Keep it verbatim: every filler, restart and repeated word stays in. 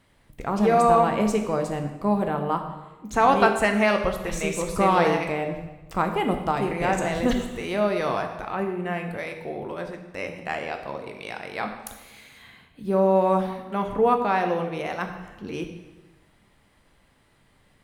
Asemasta ollaan esikoisen kohdalla. Sä otat niin, sen helposti siis niinku kaiken. Kaiken ottaa kirjaimellisesti. joo joo, että ai näinkö ei kuulu ja sitten tehdä ja toimia. Ja... Joo, no ruokailuun vielä liittyen.